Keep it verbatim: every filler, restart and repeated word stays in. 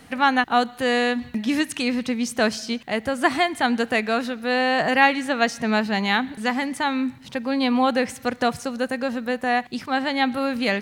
oderwana od y, giżyckiej rzeczywistości, to zachęcam do tego, żeby realizować te marzenia. Zachęcam szczególnie młodych sportowców do tego, żeby te ich marzenia były wielkie.